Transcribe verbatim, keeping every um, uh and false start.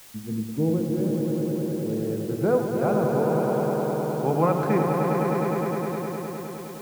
ונסגור את זה, וזהו, יאללה, בואו נתחיל.